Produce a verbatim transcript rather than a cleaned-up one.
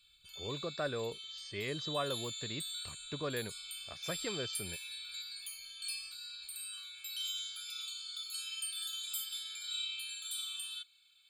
కోల్కతాలో సేల్స్ వాళ్ళ ఒత్తిడి తట్టుకోలేను, అసహ్యం వేస్తుంది.